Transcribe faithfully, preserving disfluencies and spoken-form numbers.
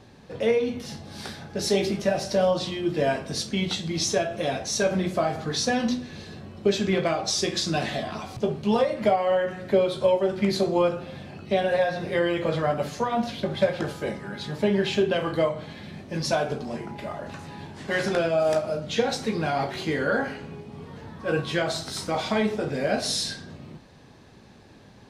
Eight, the safety test tells you that the speed should be set at seventy-five percent, which should be about six and a half. The blade guard goes over the piece of wood, and it has an area that goes around the front to protect your fingers. Your fingers should never go inside the blade guard. There's an uh, adjusting knob here that adjusts the height of this.